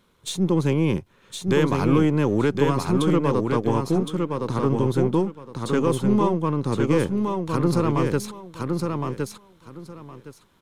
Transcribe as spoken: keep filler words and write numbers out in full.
신동생이 내 말로인해 오랫동안 상처를 받았다고 하고 상처를 받았다고 다른 동생도 다른 제가 속마음과는 다르게 다른 사람한테 다른 사람한테 다른 사람한테